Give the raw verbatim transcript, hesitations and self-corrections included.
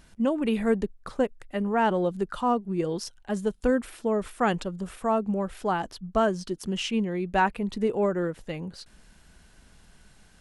Nobody heard the click and rattle of the cogwheels as the third-floor front of the Frogmore Flats buzzed its machinery back into the order of things.